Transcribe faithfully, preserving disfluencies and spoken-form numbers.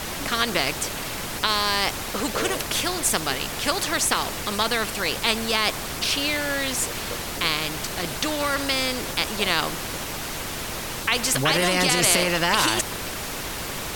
convict uh, who could have killed somebody, killed herself, a mother of three, and yet cheers and adornment, and, you know, I just, what I don't get it. What did Angie say to that? He,